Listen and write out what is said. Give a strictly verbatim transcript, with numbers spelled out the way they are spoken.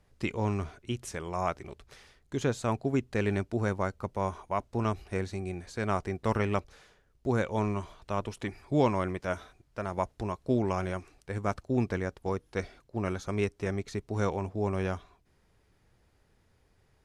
on itse laatinut. Kyseessä on kuvitteellinen puhe vaikkapa vappuna Helsingin Senaatin torilla. Puhe on taatusti huonoin, mitä tänä vappuna kuullaan, ja te hyvät kuuntelijat voitte kuunnellessa miettiä, miksi puhe on huono ja